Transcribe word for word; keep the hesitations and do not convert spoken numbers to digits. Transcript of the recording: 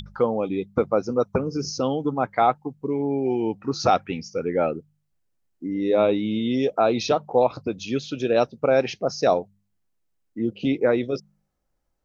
macacão ali, fazendo a transição do macaco pro, pro Sapiens, tá ligado? E aí, aí já corta disso direto pra era espacial. E o que aí você